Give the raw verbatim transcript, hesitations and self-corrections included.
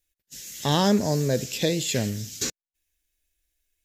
I'm on medication.